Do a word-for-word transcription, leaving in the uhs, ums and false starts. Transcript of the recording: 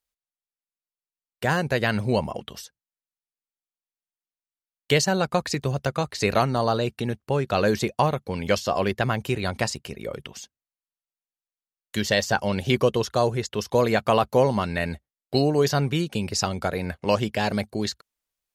Kääntäjän huomautus. Kesällä kaksituhattakaksi rannalla leikkinyt poika löysi arkun, jossa oli tämän kirjan käsikirjoitus. Kyseessä on hikotuskauhistus Koljakala kolmannen, kuuluisan viikinkisankarin lohikäärmekuiska